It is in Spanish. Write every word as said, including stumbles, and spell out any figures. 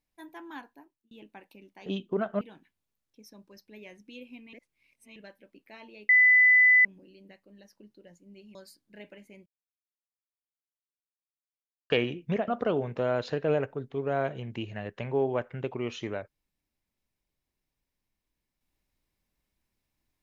Santa Marta y el Parque del Tayrona, que son pues playas vírgenes, selva tropical y hay muy linda con las culturas indígenas representan. Ok, mira, una pregunta acerca de la cultura indígena, que tengo bastante curiosidad.